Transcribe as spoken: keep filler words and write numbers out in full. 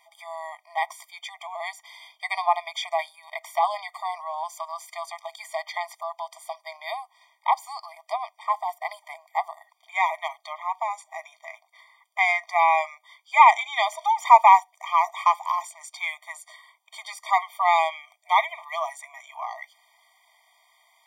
your next future doors, you're going to want to make sure that you excel in your current role, so those skills are, like you said, transferable to something new. Absolutely. Don't half-ass anything, ever. Yeah, no, don't half-ass anything. And, um, yeah, and, you know, sometimes half-ass, half-asses, too, because it can just come from not even realizing that you are.